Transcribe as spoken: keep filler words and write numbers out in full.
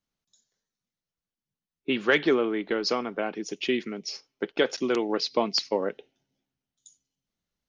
He regularly goes on about his achievements, but gets little response for it.